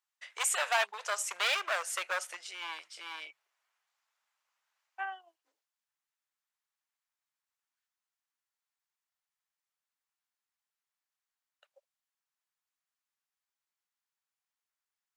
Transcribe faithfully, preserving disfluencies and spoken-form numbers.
E você vai muito ao cinema? Você gosta de, de... Ah,